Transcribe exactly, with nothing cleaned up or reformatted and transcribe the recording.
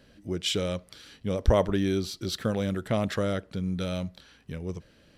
which uh, you know that property is is currently under contract, and um, you know with a